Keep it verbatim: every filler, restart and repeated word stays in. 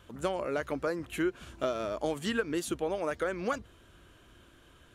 dans la campagne que euh, en ville, mais cependant on a quand même moins de